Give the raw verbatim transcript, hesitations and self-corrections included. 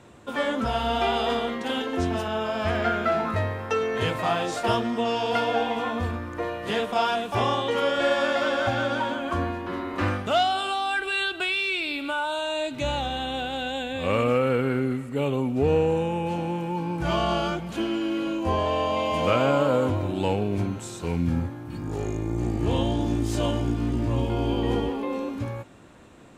Mountain time. If I stumble, if I falter, the Lord will be my guide. I've got a walk, got to walk that lonesome road. Lonesome